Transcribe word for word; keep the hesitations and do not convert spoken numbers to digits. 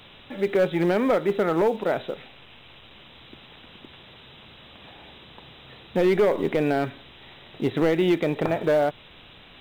because you remember these are a low pressure. There you go. You can uh, it's ready. You can connect the